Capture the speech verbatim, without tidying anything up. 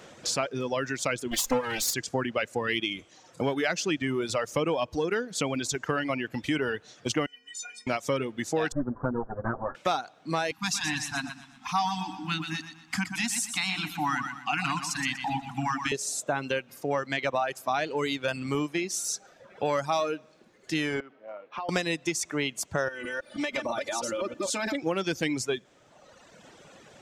si- the larger size that we store is six forty by four eighty. And what we actually do is our photo uploader, so when it's occurring on your computer, is going and resizing that photo before yeah. it's even sent over the network. But my question is then, how will it, could this scale for, I don't know, say, Vorbis standard four megabyte file, or even movies? Or how do you, how many disk reads per megabyte? So, so I think one of the things that